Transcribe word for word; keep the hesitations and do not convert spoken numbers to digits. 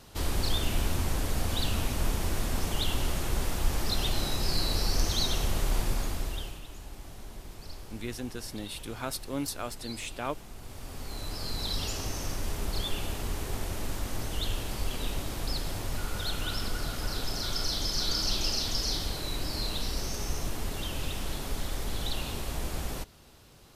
Und wir sind es nicht. Du hast uns aus dem Staub